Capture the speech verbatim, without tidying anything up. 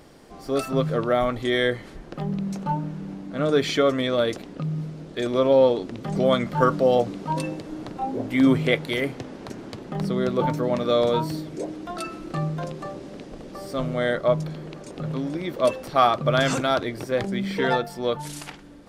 So let's look around here. I know they showed me like a little glowing purple doohickey. So we were looking for one of those somewhere up, I believe up top, but I am not exactly sure. Let's look.